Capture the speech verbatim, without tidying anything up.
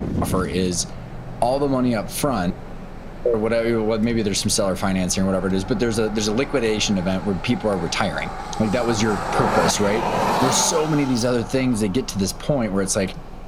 offer is all the money up front, or whatever. What maybe there's some seller financing or whatever it is, but there's a there's a liquidation event where people are retiring. Like that was your purpose, right? There's so many of these other things that get to this point where it's like,